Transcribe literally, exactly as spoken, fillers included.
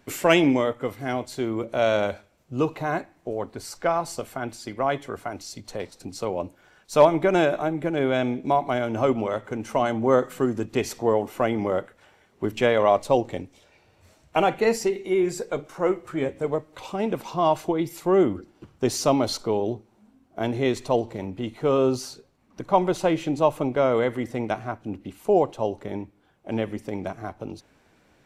framework of how to uh, look at or discuss a fantasy write or a fantasy text and so on. So I'm gonna I'm gonna um, mark my own homework and try and work through the Discworld framework with J R R Tolkien. And I guess it is appropriate that we're kind of halfway through this summer school, and here's Tolkien, because the conversations often go everything that happened before Tolkien and everything that happens